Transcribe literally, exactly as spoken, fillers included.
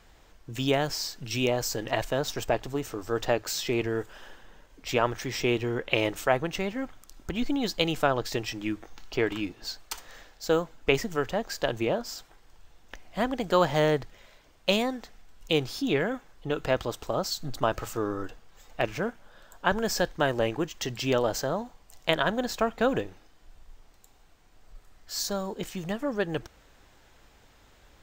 V S, G S, and F S respectively for vertex shader, geometry shader, and fragment shader, but you can use any file extension you care to use. So basic vertex.vs, and I'm going to go ahead and in here, in Notepad plus plus, it's my preferred editor, I'm going to set my language to G L S L, and I'm going to start coding. So if you've never written a